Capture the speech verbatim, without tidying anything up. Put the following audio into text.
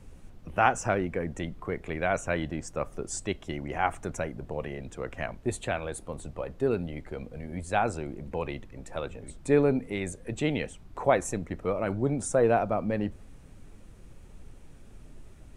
That's how you go deep quickly. That's how you do stuff that's sticky. We have to take the body into account. This channel is sponsored by Dylan Newcomb and Uzazu Embodied Intelligence. Dylan is a genius, quite simply put, and I wouldn't say that about many